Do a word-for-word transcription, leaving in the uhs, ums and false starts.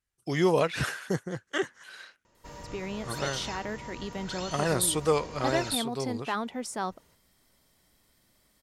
Uyu var. Experience that shattered her evangelical Aynen beliefs. suda Heather aynen suda Hamilton olur. found herself